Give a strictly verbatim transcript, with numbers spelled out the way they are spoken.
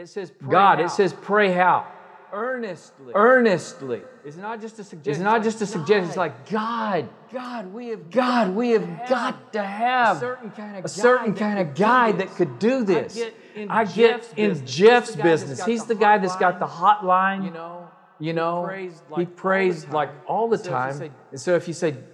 It says pray God, how? It says pray how? Earnestly. Earnestly. It's not just a suggestion. It's not just a suggestion. It's like, God, God, we have God, got we have to got have to have a certain kind of, a certain kind of guy that could do this. I get in, I get Jeff's, in business. Jeff's business. He's the guy that's got the hotline. You know, you know, he prays like, he prays all the time. Like all the time. And so if you say,